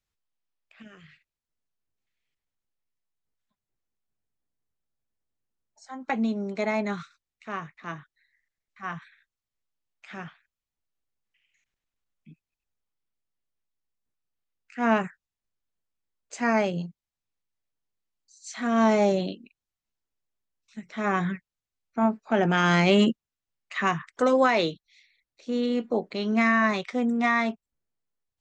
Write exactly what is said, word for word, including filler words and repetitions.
ค่ะช่อนปลานิลก็ได้เนาะค่ะค่ะค่ะค่ะค่ะใช่ใช่ค่ะก็ผลไม้ค่ะกล้วยที่ปลูกง่ายๆขึ้นง่าย